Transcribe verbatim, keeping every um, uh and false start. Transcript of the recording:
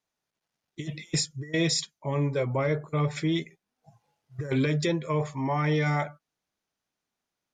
It is based on the biography "The Legend of Maya Angelou".